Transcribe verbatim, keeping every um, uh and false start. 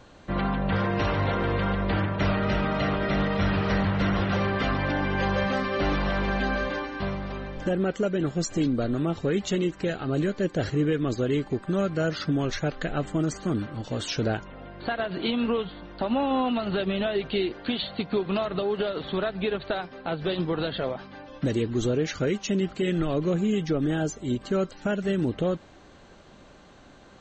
در مطلب نخست این برنامه خواهید شنید که عملیات تخریب مزارع کوکنار در شمال شرق افغانستان آغاز شده. سر از امروز تمام زمینایی که کشت کوکنار در اوجا صورت گرفته از بین برده شود. در یک گزارش خواهید شنید که ناآگاهی جامعه از اعتیاد فرد معتاد